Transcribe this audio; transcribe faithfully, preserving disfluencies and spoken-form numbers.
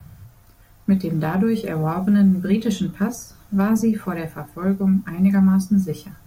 Mit dem dadurch erworbenen britischen Pass war sie vor der Verfolgung einigermaßen sicher.